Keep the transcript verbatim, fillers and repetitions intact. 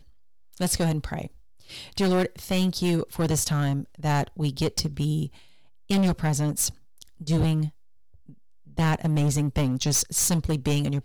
Let's go ahead and pray. Dear Lord, thank you for this time that we get to be in your presence, doing that amazing thing, just simply being in your